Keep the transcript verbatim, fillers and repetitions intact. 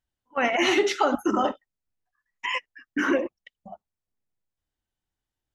会创作。